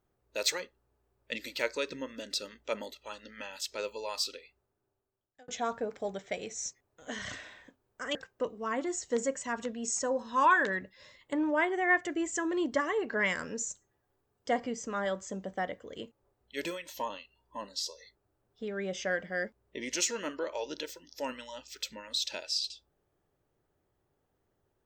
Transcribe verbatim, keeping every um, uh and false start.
That's right. And you can calculate the momentum by multiplying the mass by the velocity. Ochako pulled a face. I, but why does physics have to be so hard? And why do there have to be so many diagrams? Deku smiled sympathetically. You're doing fine, honestly. He reassured her. If you just remember all the different formula for tomorrow's test.